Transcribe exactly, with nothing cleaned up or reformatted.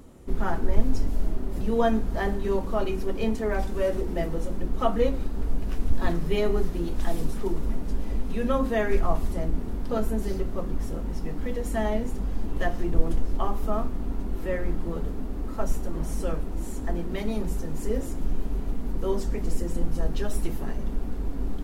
Department, you and, and your colleagues would interact well with members of the public, and there would be an improvement. You know, very often, persons in the public service, we're criticized that we don't offer very good customer service. And in many instances, those criticisms are justified.